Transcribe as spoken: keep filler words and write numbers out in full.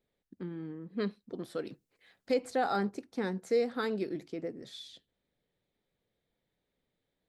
Hmm, hıh, bunu sorayım. Petra antik kenti hangi ülkededir?